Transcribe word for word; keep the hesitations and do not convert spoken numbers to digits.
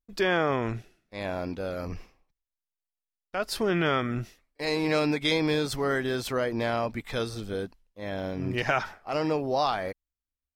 down. And um, that's when um and you know, and the game is where it is right now because of it. And yeah, I don't know why.